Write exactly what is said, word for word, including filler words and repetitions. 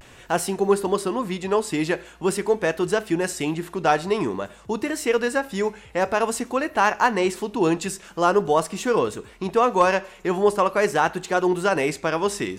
Assim como eu estou mostrando no vídeo, ou seja, você completa o desafio, né, sem dificuldade nenhuma. O terceiro desafio é para você coletar anéis flutuantes lá no Bosque Choroso. Então agora eu vou mostrar o local exato de cada um dos anéis para vocês.